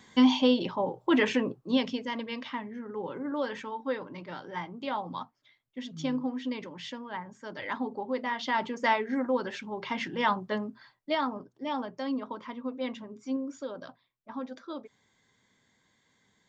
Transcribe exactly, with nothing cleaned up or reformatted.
天黑以后，或者是你你也可以在那边看日落，日落的时候会有那个蓝调嘛，就是天嗯。空是那种深蓝色的，然后国会大厦就在日落的时候开始亮灯，亮亮了灯以后，它就会变成金色的，然后就特别